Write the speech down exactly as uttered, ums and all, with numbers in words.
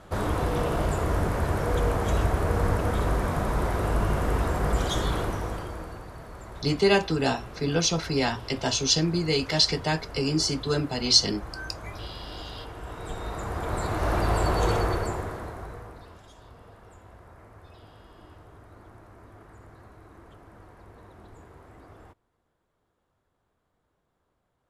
Literatura, filosofia eta zuzenbide ikasketak egin zituen Parisen.